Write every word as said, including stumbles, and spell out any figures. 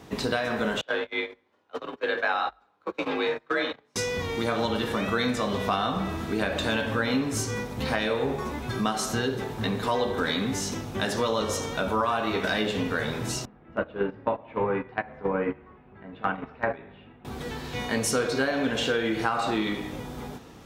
Today I'm going to show you a little bit about cooking with greens. We have a lot of different greens on the farm. We have turnip greens, kale, mustard and collard greens, as well as a variety of Asian greens such as bok choy, tak choy and Chinese cabbage. And so today I'm going to show you how to